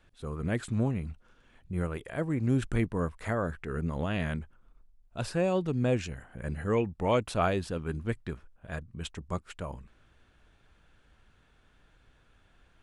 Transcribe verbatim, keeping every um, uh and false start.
So the next morning, nearly every newspaper of character in the land assailed the measure and hurled broadsides of invective at Mister Buckstone.